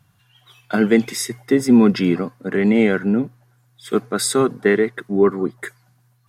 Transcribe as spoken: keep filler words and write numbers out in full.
Al ventisettesimo giro René Arnoux sorpassò Derek Warwick.